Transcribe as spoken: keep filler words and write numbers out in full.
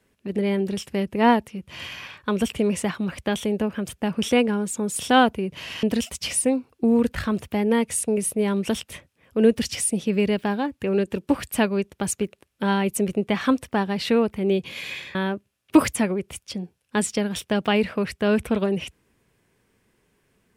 бидний амьдралд байдаг. Тэгээд амлалт хэмээх сайхан магтаалын дуу хамтдаа хүлээн аван сонслоо. Тэгээд амьдралд ч гэсэн үрд хамт байна гэсэн гисний амлалт өнөөдөр ч гэсэн хിവэрэ байгаа. Тэгээд өнөөдөр бүх цаг үед бас бид эзэн бидэнтэй хамт байгаа шүү. Таны бүх цаг үед чинь аз жаргалтай баяр хөөртэй уйтгаргой нэгт